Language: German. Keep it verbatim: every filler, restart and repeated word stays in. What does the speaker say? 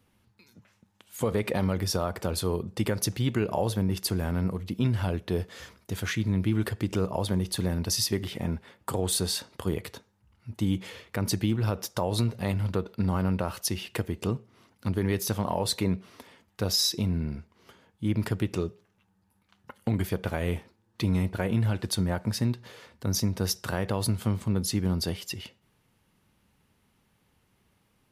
vorweg einmal gesagt, also die ganze Bibel auswendig zu lernen oder die Inhalte der verschiedenen Bibelkapitel auswendig zu lernen, das ist wirklich ein großes Projekt. Die ganze Bibel hat eintausendeinhundertneunundachtzig Kapitel und wenn wir jetzt davon ausgehen, dass in jedem Kapitel ungefähr drei Dinge, drei Inhalte zu merken sind, dann sind das dreitausendfünfhundertsiebenundsechzig.